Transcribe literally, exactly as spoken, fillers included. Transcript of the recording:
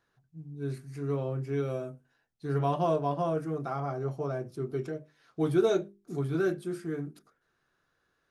这这种这个就是王浩王浩这种打法，就后来就被这，我觉得我觉得就是。